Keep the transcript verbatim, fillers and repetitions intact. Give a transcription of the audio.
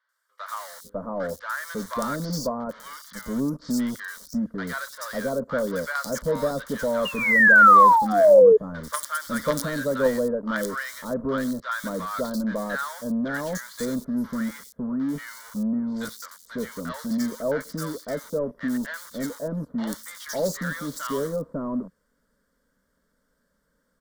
The Howl. The Diamond Box Bluetooth speakers. I gotta tell you, I play basketball at the gym down the road from me all the time. And sometimes I go late at night. I bring my Diamond Box, and now they're introducing three new systems. The new L two, X L two, and M two all feature stereo sound